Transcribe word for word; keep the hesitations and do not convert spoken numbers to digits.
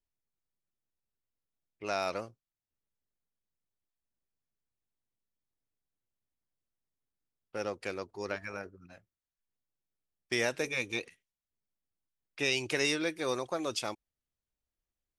Claro. Pero qué locura, qué locura. Fíjate que, que, que increíble que uno cuando chamo